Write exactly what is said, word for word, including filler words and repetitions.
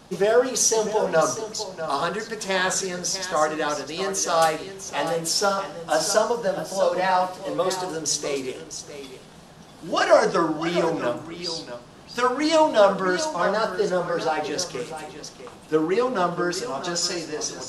Very simple numbers. one hundred potassiums started out on the inside, and then some, uh, some of them flowed out, and most of them stayed in. What are the real numbers? The real numbers are not the numbers I just gave. The real numbers, and I'll just say this,